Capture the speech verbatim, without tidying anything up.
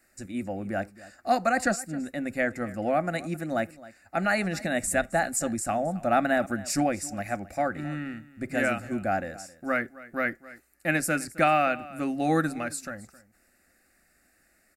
of evil would be like, oh, but I trust in, in the character of the Lord. I'm gonna even like, I'm not even just gonna accept that and still be solemn, but I'm gonna rejoice and like have a party mm, because yeah. of who God is. Right, right. And it says, God, the Lord is my strength.